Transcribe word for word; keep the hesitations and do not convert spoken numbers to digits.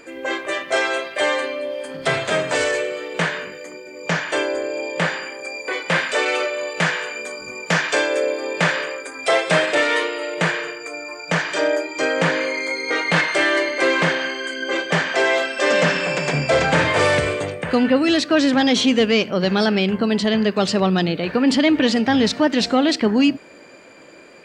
Com que avui les coses van així de bé o de malament, començarem de qualsevol manera. I començarem presentant les quatre escoles que avui